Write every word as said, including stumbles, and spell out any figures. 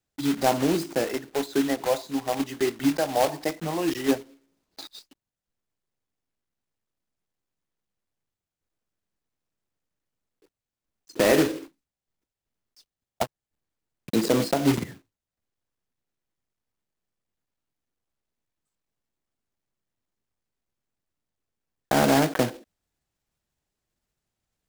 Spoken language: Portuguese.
da música, ele possui negócio no ramo de bebida, moda e tecnologia. Sério? Isso eu não sabia. Caraca.